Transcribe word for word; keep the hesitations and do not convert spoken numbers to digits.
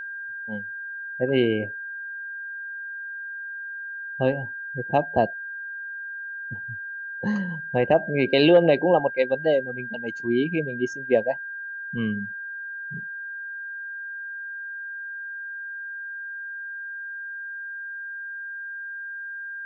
Ừ. Thế thì hơi hơi thấp thật. Hơi thấp vì cái lương này cũng là một cái vấn đề mà mình cần phải chú ý khi mình đi xin việc đấy. Ừ.